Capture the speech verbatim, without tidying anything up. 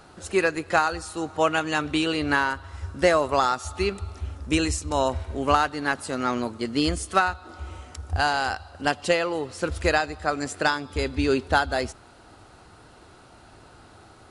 Srpski radikali su, ponavljam, bili na deo vlasti. Bili smo u Vladi nacionalnog jedinstva. Na čelu Srpske radikalne stranke je bio i tada